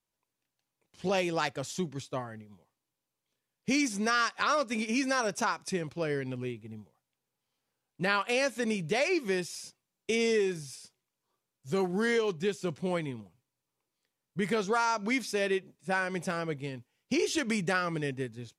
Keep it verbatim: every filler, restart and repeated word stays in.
play like a superstar anymore. He's not, I don't think he's not a top ten player in the league anymore. Now, Anthony Davis is the real disappointing one. Because, Rob, we've said it time and time again. He should be dominant at this